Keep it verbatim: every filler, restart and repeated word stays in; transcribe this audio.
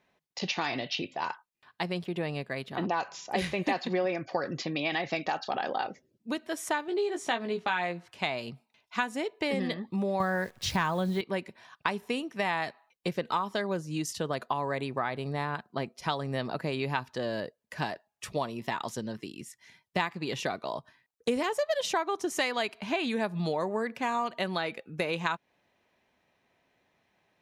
to try and achieve that. I think you're doing a great job. And that's, I think that's really important to me. And I think that's what I love. With the seventy to seventy-five K, has it been mm-hmm. more challenging? Like, I think that if an author was used to like already writing that, like telling them, okay, you have to cut twenty thousand of these, that could be a struggle. It hasn't been a struggle to say like, hey, you have more word count and like they have